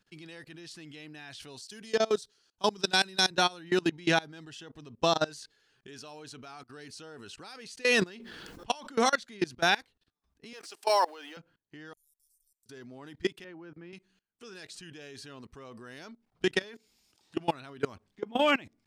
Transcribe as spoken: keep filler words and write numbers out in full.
Heating and Air Conditioning Game Nashville Studios, home of the ninety-nine dollars yearly Beehive membership where the buzz is always about great service. Robbie Stanley, Paul Kuharsky is back. Ian Safar with you here on Thursday morning. P K with me for the next two days here on the program. P K, good morning. How are we doing? Good morning.